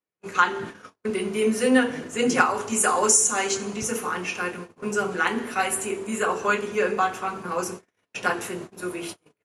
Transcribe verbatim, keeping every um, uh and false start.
kann. Und in dem Sinne sind ja auch diese Auszeichnungen, diese Veranstaltungen in unserem Landkreis, die diese auch heute hier in Bad Frankenhausen stattfinden, so wichtig.